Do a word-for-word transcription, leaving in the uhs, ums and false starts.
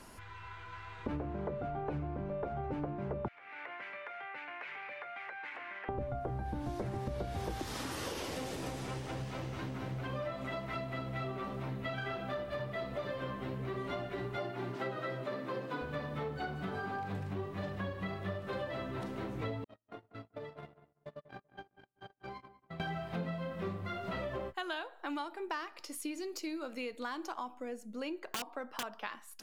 Hello, and welcome back to Season two of the Atlanta Opera's Blink Opera podcast.